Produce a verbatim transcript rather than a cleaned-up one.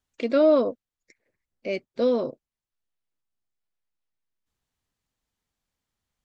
けど、えっと、